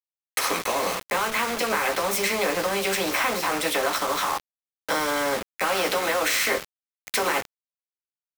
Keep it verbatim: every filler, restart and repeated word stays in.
很棒啊。然后他们就买了东西，甚至有些东西就是一看就他们就觉得很好，嗯，然后也都没有试，就买